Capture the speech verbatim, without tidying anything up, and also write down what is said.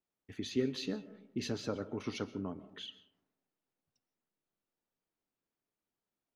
eficiència i sense recursos econòmics.